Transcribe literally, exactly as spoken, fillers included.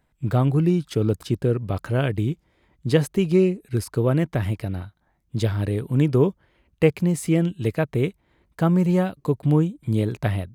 ᱜᱟᱝᱜᱩᱞᱤ ᱪᱚᱞᱚᱛ ᱪᱤᱛᱟᱹᱨ ᱵᱟᱠᱷᱨᱟ ᱟᱹᱰᱤ ᱡᱟᱹᱥᱛᱤᱜᱮ ᱨᱟᱹᱥᱠᱟᱹᱣᱟᱱᱮ ᱛᱟᱦᱮᱸ ᱠᱟᱱᱟ, ᱡᱟᱦᱟᱸᱨᱮ ᱩᱱᱤ ᱫᱚ ᱴᱮᱠᱱᱤᱥᱤᱭᱟᱱ ᱞᱮᱠᱟᱛᱮ ᱠᱟᱹᱢᱤ ᱨᱮᱭᱟᱜ ᱠᱩᱠᱢᱩᱭ ᱧᱮᱞ ᱛᱟᱦᱮᱸᱫ ᱾